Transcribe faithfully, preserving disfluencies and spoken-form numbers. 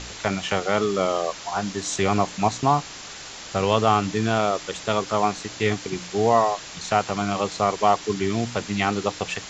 انا شغال آه، مهندس صيانه في مصنع. فالوضع عندنا بشتغل طبعا ست ايام في الاسبوع، من الساعه تمانية لغايه الساعه أربعة كل يوم، فالدنيا عندي ضغطه بشكل